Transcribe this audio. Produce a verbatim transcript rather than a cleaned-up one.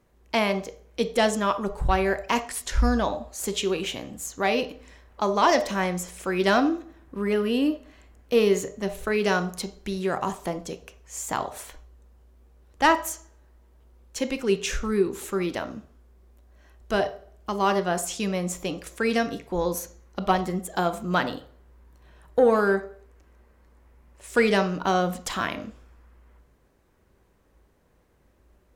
And it does not require external situations, right? A lot of times freedom really is the freedom to be your authentic self. That's typically true freedom. But a lot of us humans think freedom equals abundance of money or freedom of time.